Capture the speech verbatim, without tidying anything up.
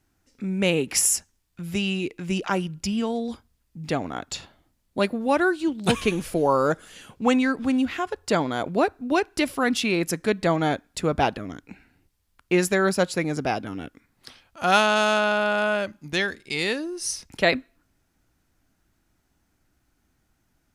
makes the the ideal donut? Like, what are you looking for when you're when you have a donut? What what differentiates a good donut to a bad donut? Is there a such thing as a bad donut? Uh, there is. Okay.